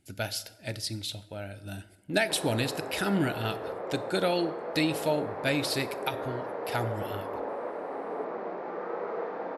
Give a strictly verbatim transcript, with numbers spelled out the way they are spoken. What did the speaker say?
the best editing software out there. Next one is the camera app, the good old default basic Apple camera app.